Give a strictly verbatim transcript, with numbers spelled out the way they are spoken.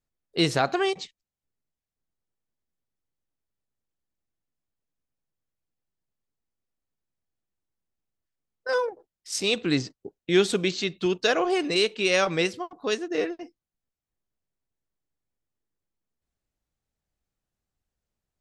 Exatamente. Não, simples. E o substituto era o René, que é a mesma coisa dele.